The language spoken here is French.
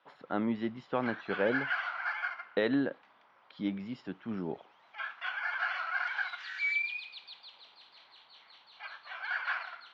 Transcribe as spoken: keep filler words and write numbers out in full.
Un musée d'histoire naturelle, l', qui existe toujours.